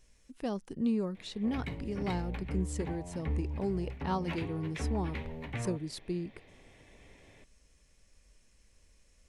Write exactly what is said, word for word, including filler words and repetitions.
felt that New York should not be allowed to consider itself the only alligator in the swamp, so to speak.